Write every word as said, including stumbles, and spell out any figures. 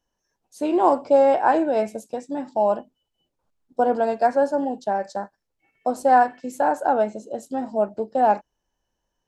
Sino que hay veces que es mejor, por ejemplo, en el caso de esa muchacha, o sea, quizás a veces es mejor tú quedarte